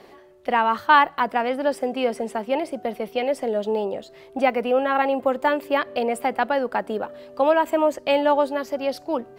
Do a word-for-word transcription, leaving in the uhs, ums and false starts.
Trabajar a través de los sentidos, sensaciones y percepciones en los niños, ya que tiene una gran importancia en esta etapa educativa. ¿Cómo lo hacemos en Logos Nursery School?